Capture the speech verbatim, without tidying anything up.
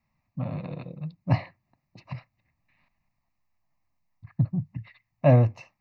Eee Evet.